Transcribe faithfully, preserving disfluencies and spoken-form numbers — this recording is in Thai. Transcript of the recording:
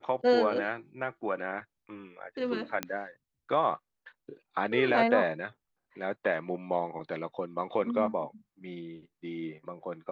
ครอบ เอ ครัวอ นะ น่ากลัวนะ อืม อาจใชจะ่ไหสูม? ญพันธุ์ได้ ก็อันไมนี้่แลไ้รวแตหร่อก นะ แล้วแต่มุมมองของแต่ละคน บางคนอืก็บอกม มีดี บางคนก็